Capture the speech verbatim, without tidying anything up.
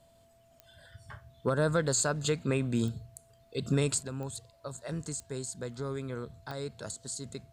Whatever the subject may be, it makes the most of empty space by drawing your eye to a specific